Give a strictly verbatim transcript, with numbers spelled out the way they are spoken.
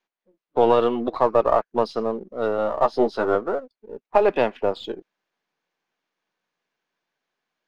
Doların bu kadar artmasının e, asıl sebebi e, talep enflasyonu.